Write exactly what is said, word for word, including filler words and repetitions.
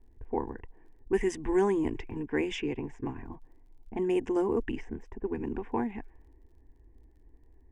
forward with his brilliant, ingratiating smile, and made low obeisance to the women before him.